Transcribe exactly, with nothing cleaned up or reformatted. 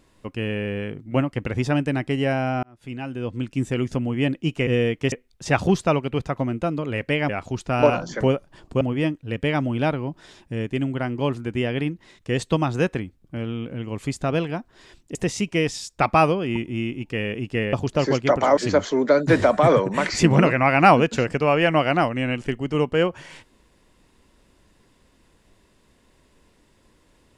Lo que, bueno, que precisamente en aquella final de dos mil quince lo hizo muy bien y que, eh, que se ajusta a lo que tú estás comentando, le pega, le ajusta, bueno, sí. puede, puede muy bien, le pega muy largo, eh, tiene un gran golf de tía green, que es Thomas Detry, el, el golfista belga. Este sí que es tapado y, y, y que, y que ajustar sí, cualquier persona. Es absolutamente tapado, máximo. Sí, bueno, que no ha ganado, de hecho, es que todavía no ha ganado, ni en el circuito europeo.